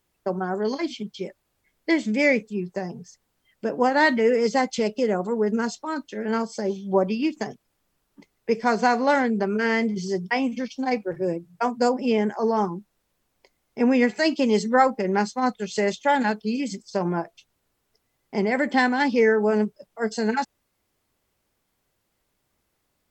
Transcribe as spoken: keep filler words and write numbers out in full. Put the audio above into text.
my relationship. There's very few things. But what I do is I check it over with my sponsor and I'll say, what do you think? Because I've learned the mind is a dangerous neighborhood. Don't go in alone. And when your thinking is broken, my sponsor says, try not to use it so much. And every time I hear one person I